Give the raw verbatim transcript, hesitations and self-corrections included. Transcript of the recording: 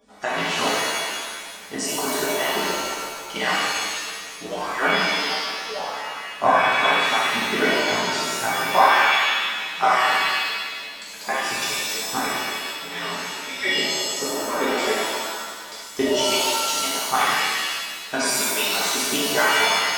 dimensional is equal to n gamma water. Alright, my computer comes out of water. Alright. That's a change, right? So we're going to the change in height. Assuming let's just be careful.